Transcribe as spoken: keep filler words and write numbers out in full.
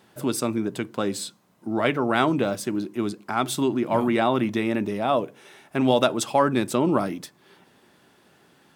It was something that took place right around us. It was it was absolutely our reality day in and day out. And while that was hard in its own right,